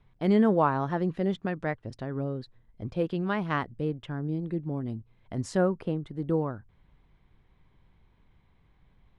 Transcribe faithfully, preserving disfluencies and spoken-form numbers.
And in a while, having finished my breakfast, I rose, and taking my hat, bade Charmian good morning, and so came to the door.